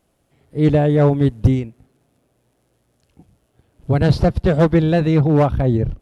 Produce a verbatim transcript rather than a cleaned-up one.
إلى يوم الدين. ونستفتح بالذي هو خير.